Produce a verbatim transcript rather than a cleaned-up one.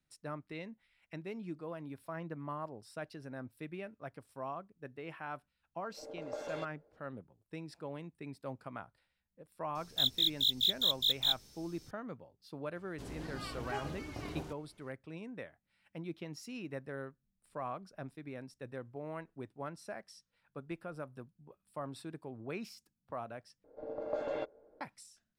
it's dumped in. And then you go and you find a model such as an amphibian, like a frog, that they have. Our skin is semi-permeable. Things go in, things don't come out. Frogs, amphibians in general, they have fully permeable. So whatever is in their surroundings, it goes directly in there. And you can see that there are frogs, amphibians, that they're born with one sex, but because of the pharmaceutical waste products, sex.